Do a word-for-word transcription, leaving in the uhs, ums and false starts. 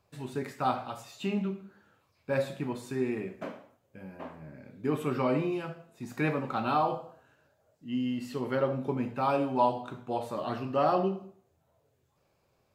Você que está assistindo, peço que você é, dê o seu joinha, se inscreva no canal e se houver algum comentário, algo que possa ajudá-lo,